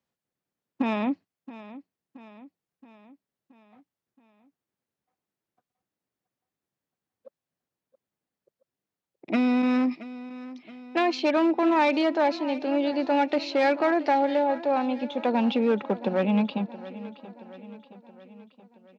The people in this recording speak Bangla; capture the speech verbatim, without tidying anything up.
হুম, হুম, হুম, হুম, হুম, হুম। উম না সেরম কোনো আইডিয়া তো আসেনি। তুমি যদি তোমারটা শেয়ার করো তাহলে হয়তো আমি কিছুটা কন্ট্রিবিউট করতে পারি নাকি?